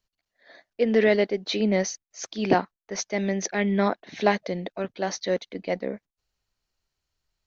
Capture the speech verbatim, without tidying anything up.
In the related genus "Scilla", the stamens are not flattened or clustered together.